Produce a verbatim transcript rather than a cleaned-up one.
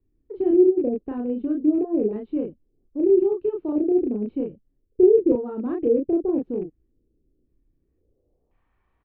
જરૂરી દસ્તાવેજો જોડાયેલા છે અને યોગ્ય ફોર્મેટમાં છે તે જોવા માટે તપાસો.